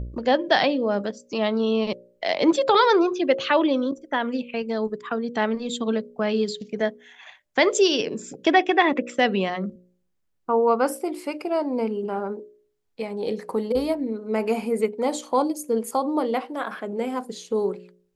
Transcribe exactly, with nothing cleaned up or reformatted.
بجد ايوه، بس يعني انتي طالما ان انتي بتحاولي ان انتي تعملي حاجه وبتحاولي تعملي شغلك كويس وكده، فانتي كده كده هتكسبي يعني. هو بس الفكرة ان ال يعني الكلية ما جهزتناش خالص للصدمة اللي احنا اخدناها في الشغل.